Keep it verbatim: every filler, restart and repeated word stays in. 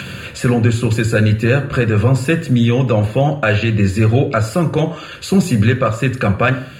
Selon des sources sanitaires, près de vingt-sept millions d'enfants âgés de zéro à cinq ans sont ciblés par cette campagne.